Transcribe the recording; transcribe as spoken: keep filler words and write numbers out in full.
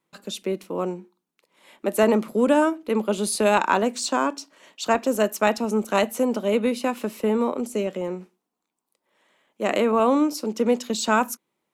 gespielt wurden. Mit seinem Bruder, dem Regisseur Alex Chart, schreibt er seit zweitausenddreizehn Drehbücher für Filme und Serien. Ja, Aaron's und Dimitri Charts